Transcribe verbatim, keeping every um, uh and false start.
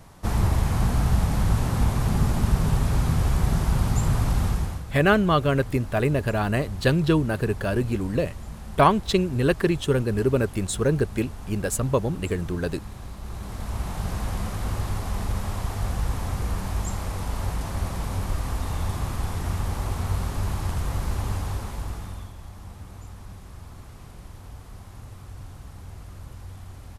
Henan மாகாணத்தின் தலைநகரான Zhengzhou நகருக்கு அருகிலுள்ள டாங்சிங் நிலக்கரிச் சுரங்க நிறுவனத்தின் சுரங்கத்தில் இந்த சம்பவம் நிகழ்ந்துள்ளது.